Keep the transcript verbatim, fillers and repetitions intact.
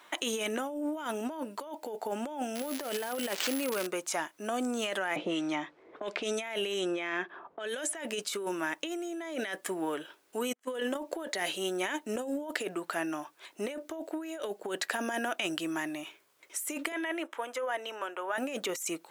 Iye nowang' mogo koko mong'udho law lakini wembecha nonyiero ahinya. Okinyal hinya, olosa gi chuma, inina ina thuol. Wi thuol nokuot ahinya, nowuok e dukano. Ne pok wiye okuot kamano e ngimane. Sigana ni puonjowa ni mondo wang'e josigu